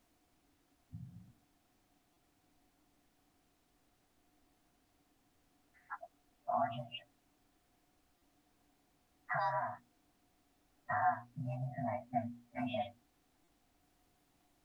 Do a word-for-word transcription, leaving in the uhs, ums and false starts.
हाँ हाँ हाँ, ये भी सुना है। हम्म, हम्म।